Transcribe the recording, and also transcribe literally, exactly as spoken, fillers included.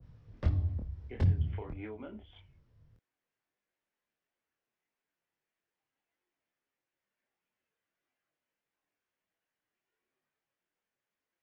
Is it for humans?